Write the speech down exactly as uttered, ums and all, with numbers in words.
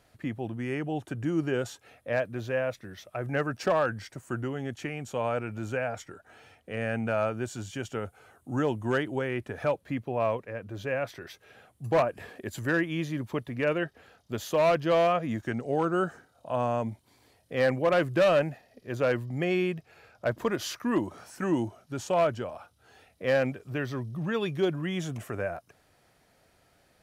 people to be able to do this at disasters. I've never charged for doing a chainsaw at a disaster, and uh, this is just a real great way to help people out at disasters. But it's very easy to put together. The saw jaw you can order, um, and what I've done is I've made, I put a screw through the saw jaw, and there's a really good reason for that.